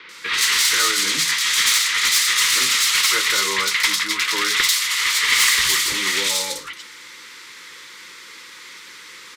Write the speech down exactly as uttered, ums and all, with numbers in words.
experiment and preferable as we use for it was on the wall.